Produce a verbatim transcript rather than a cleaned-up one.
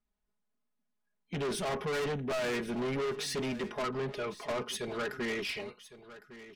It is operated by the New York City Department of Parks and Recreation.